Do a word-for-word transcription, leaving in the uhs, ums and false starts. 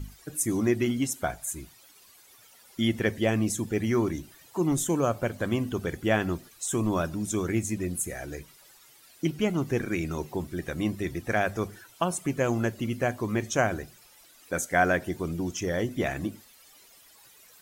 degli spazi. I tre piani superiori, con un solo appartamento per piano, sono ad uso residenziale. Il piano terreno, completamente vetrato, ospita un'attività commerciale. La scala che conduce ai piani